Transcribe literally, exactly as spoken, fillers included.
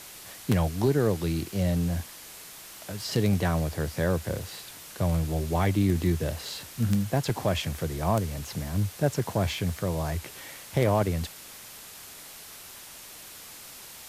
you know, literally in uh, sitting down with her therapist, going, well, why do you do this? Mm-hmm. That's a question for the audience, man. That's a question for like, hey, audience,